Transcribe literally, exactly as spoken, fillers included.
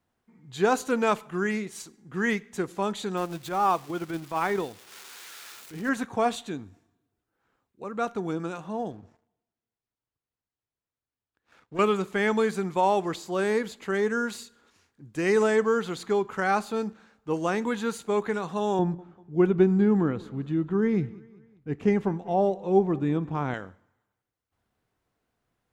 Just enough Greece, Greek to function on the job would have been vital. But here's a question. What about the women at home? Whether the families involved were slaves, traders, day laborers, or skilled craftsmen, the languages spoken at home would have been numerous. Would you agree? They came from all over the empire.